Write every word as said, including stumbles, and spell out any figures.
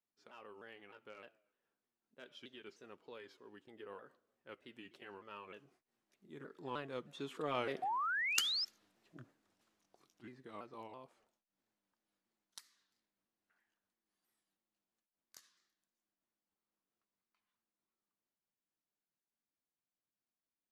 outer ring, and I bet that should get us in a place where we can get our F P V camera mounted. Get her lined up just right. Click these guys off.